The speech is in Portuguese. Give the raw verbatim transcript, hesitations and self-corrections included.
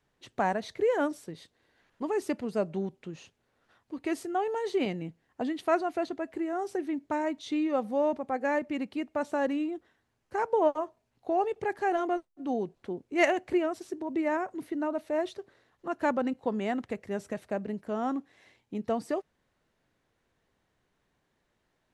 para as crianças. Não vai ser para os adultos. Porque senão, imagine, a gente faz uma festa para criança e vem pai, tio, avô, papagaio, periquito, passarinho. Acabou. Come pra caramba adulto. E a criança, se bobear, no final da festa, não acaba nem comendo, porque a criança quer ficar brincando. Então, se eu